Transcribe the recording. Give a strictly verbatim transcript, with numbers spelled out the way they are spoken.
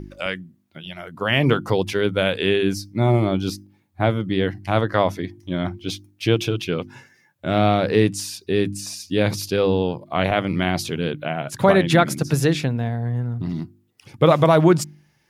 a you know grander culture that is no no no just have a beer, have a coffee, you know, just chill chill chill. Uh, it's it's yeah, still I haven't mastered it. At it's quite a juxtaposition means. there, you know. Mm-hmm. But but I would